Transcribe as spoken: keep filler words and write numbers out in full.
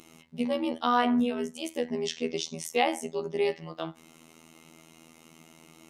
Витамин А не воздействует на межклеточные связи, благодаря этому там